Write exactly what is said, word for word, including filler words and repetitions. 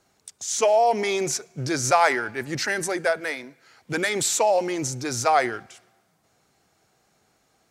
Saul means desired. If you translate that name, the name Saul means desired.